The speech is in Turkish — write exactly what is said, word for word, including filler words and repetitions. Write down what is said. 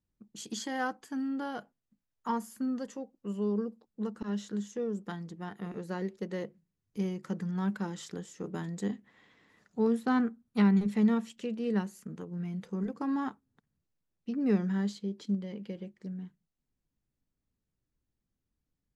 İş iş hayatında aslında çok zorlukla karşılaşıyoruz bence. Ben e, özellikle de e, kadınlar karşılaşıyor bence. O yüzden yani fena fikir değil aslında bu mentorluk ama bilmiyorum her şey için de gerekli mi?